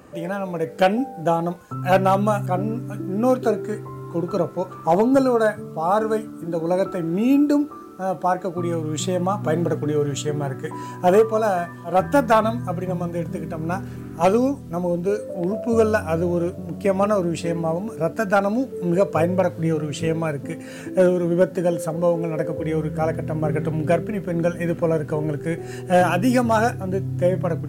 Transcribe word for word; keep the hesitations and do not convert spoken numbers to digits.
பார்த்தீங்கன்னா நம்மளுடைய கண் தானம், நம்ம கண் இன்னொருத்தருக்கு கொடுக்குறப்போ அவங்களோட பார்வை இந்த உலகத்தை மீண்டும் பார்க்கக்கூடிய ஒரு விஷயமா பயன்படக்கூடிய ஒரு விஷயமா இருக்குது. அதே போல் இரத்த தானம் அப்படி நம்ம வந்து எடுத்துக்கிட்டோம்னா அதுவும் நம்ம வந்து உறுப்புகளில் அது ஒரு முக்கியமான ஒரு விஷயமாகவும் இரத்த தானமும் மிக பயன்படக்கூடிய ஒரு விஷயமா இருக்குது. ஒரு விபத்துகள் சம்பவங்கள் நடக்கக்கூடிய ஒரு காலகட்டமாக இருக்கட்டும், கர்ப்பிணி பெண்கள் இது போல் இருக்கவங்களுக்கு அதிகமாக வந்து தேவைப்படக்கூடிய